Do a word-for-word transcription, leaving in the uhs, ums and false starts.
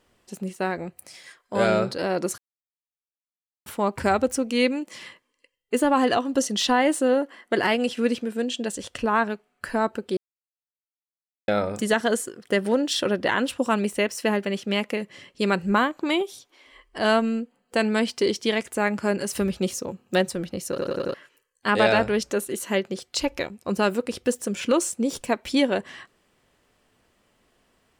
das nicht sagen. Und ja. äh, das vor Körbe zu geben, ist aber halt auch ein bisschen scheiße, weil eigentlich würde ich mir wünschen, dass ich klare Körbe gebe. Ja. Die Sache ist, der Wunsch oder der Anspruch an mich selbst wäre halt, wenn ich merke, jemand mag mich, ähm, dann möchte ich direkt sagen können, ist für mich nicht so, wenn es für mich nicht so ist. Aber ja. dadurch, dass ich es halt nicht checke und zwar wirklich bis zum Schluss nicht kapiere,